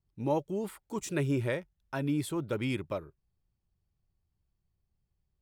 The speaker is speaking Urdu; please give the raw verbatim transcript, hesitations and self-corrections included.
موقوف کچھ نہیں ہے انیس و دبیر پر